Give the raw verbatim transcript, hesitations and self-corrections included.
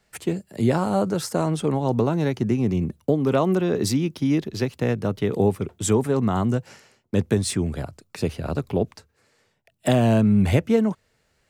Ja, daar staan zo nogal belangrijke dingen in. Onder andere zie ik hier, zegt hij, dat je over zoveel maanden met pensioen gaat. Ik zeg, ja, dat klopt. Um, heb jij nog